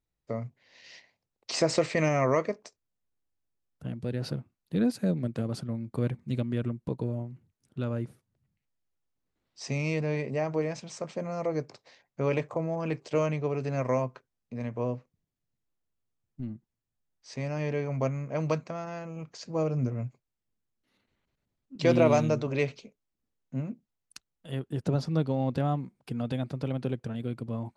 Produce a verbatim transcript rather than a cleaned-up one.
So, quizás Surfing on a Rocket. También podría ser. Yo creo que ese es un buen tema para hacerle un cover y cambiarle un poco la vibe. Sí, yo creo que ya podría ser Surfing on a Rocket. Igual es como electrónico, pero tiene rock y tiene pop. Mm. Sí, no, yo creo que es un buen, es un buen tema el que se puede aprender, weón. ¿Qué otra banda tú Y crees que...? ¿Mm? eh, estoy pensando como temas que no tengan tanto elemento electrónico y que podamos